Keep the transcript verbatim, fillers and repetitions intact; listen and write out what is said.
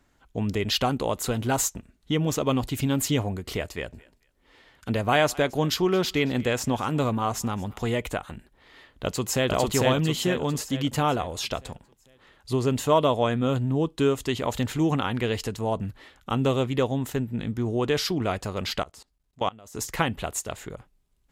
um den Standort zu entlasten. Hier muss aber noch die Finanzierung geklärt werden. An der Weiersberg-Grundschule stehen indes noch andere Maßnahmen und Projekte an. Dazu zählt Dazu auch die zählt, räumliche zählt, und digitale Ausstattung. So sind Förderräume notdürftig auf den Fluren eingerichtet worden. Andere wiederum finden im Büro der Schulleiterin statt. Woanders ist kein Platz dafür.